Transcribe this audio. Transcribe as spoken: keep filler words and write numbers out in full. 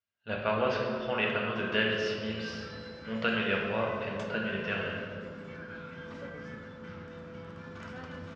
La paroisse comprend les hameaux de Davis Mills, Montagne-les-Rois et Montagne-les-Terriens.